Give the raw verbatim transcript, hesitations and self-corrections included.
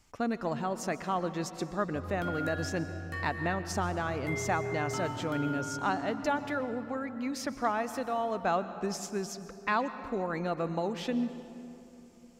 Clinical health psychologist, Department of Family Medicine at Mount Sinai in South Nassau, joining us. Uh, doctor, were you surprised at all about this, this outpouring of emotion?